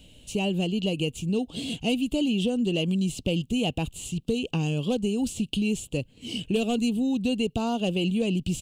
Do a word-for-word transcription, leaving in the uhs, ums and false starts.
Vallée de la Gatineau invitait les jeunes de la municipalité à participer à un rodéo cycliste. Le rendez-vous de départ avait lieu à l'épicerie